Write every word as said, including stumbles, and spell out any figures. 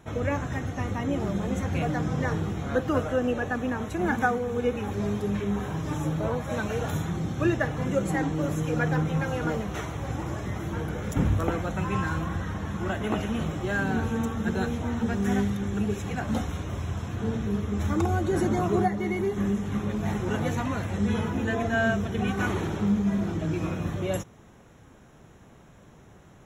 Orang akan tertanya-tanya, mana satu batang pinang? Betul ke ni batang pinang? Macam nak tahu jadi? Baru pinang je lah. Boleh tak tunjuk sampel sikit batang pinang yang mana? Kalau batang pinang, urat dia macam ni. Dia agak apa cara lembut sikit lah. Sama aja saya tengok urat dia ni. Urat dia sama. Tapi bila kita macam ni tahu. Lagi biasa.